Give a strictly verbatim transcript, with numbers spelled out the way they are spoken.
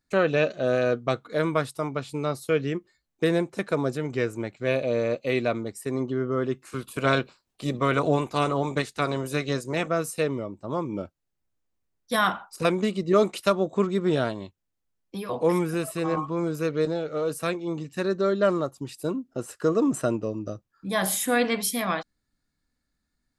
Şöyle e, bak en baştan başından söyleyeyim. Benim tek amacım gezmek ve e, eğlenmek. Senin gibi böyle kültürel gibi böyle on tane on beş tane müze gezmeyi ben sevmiyorum, tamam mı? Ya Sen bir gidiyorsun kitap okur gibi yani. O yok müze senin, bu müze beni. Ö, Sanki İngiltere'de öyle anlatmıştın. Ha, sıkıldın mı sen de ondan? ya şöyle bir şey var.